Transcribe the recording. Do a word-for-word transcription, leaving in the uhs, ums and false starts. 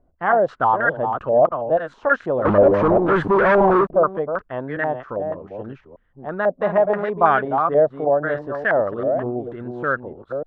Aristotle had taught that circular motion was the only perfect and natural motion, and that the heavenly bodies therefore necessarily moved in circles.